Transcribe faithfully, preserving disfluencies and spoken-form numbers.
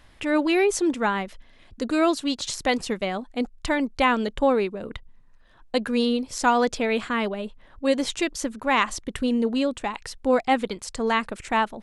After a wearisome drive, the girls reached Spencervale and turned down the Torrey Road, a green, solitary highway where the strips of grass between the wheel tracks bore evidence to lack of travel.